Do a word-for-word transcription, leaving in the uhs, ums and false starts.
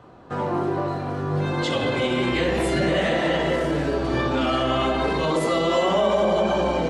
저희의 새는 나고서